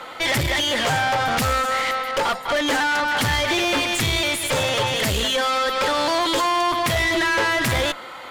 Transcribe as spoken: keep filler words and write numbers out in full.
लगी हो अपना फर्ज से कहियो तुम